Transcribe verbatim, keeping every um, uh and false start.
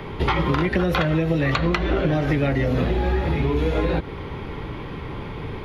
ये colours available है मारुति गाड़ियों में।